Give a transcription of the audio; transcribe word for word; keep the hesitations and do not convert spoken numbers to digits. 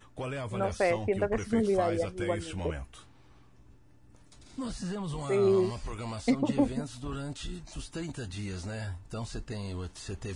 Qual é a avaliação que o prefeito faz até este momento? Nós fizemos uma, uma programação de eventos durante os trinta dias, né? Então você tem, você teve